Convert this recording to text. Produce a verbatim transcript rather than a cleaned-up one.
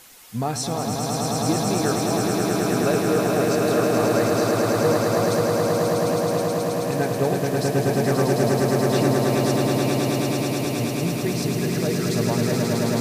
My son, give me your heart, and let your eyes observe my ways. And adulterous that the girl of the increasing the traitors among them.